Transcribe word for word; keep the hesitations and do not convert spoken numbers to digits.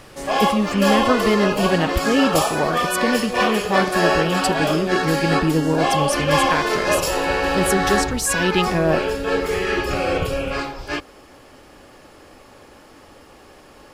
If you've never been in even a play before, it's going to be kind of hard for your brain to believe that you're going to be the world's most famous actress. And so just reciting a